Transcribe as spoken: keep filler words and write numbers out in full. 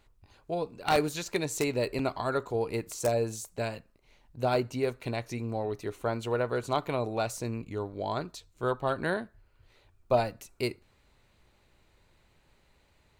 Well, I was just going to say that in the article, it says that the idea of connecting more with your friends or whatever, it's not going to lessen your want for a partner, but it